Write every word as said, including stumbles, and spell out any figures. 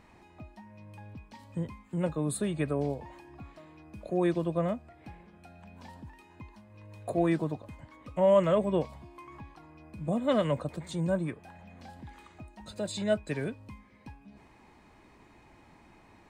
んなんか薄いけど、こういうことかな？こういうことか。ああ、なるほど。バナナの形になるよ。形になってる？